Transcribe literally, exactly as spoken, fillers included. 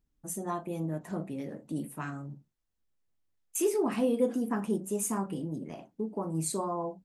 是那边的特别的地方。其实我还有一个地方可以介绍给你嘞，如果你说